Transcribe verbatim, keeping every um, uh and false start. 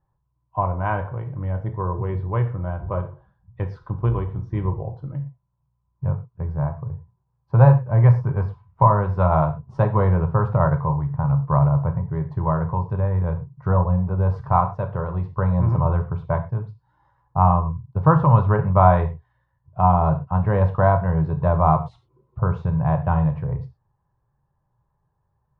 automatically. I mean, I think we're a ways away from that, but it's completely conceivable to me. Yep, exactly. So that, I guess, as far as uh, segue to the first article we kind of brought up, I think we had two articles today to drill into this concept, or at least bring in mm-hmm. some other perspectives. Um, the first one was written by uh, Andreas Grabner, who's a DevOps person at Dynatrace.